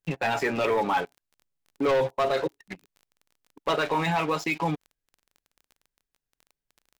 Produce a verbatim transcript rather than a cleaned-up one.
están haciendo algo mal. Los patacones, patacón es algo así como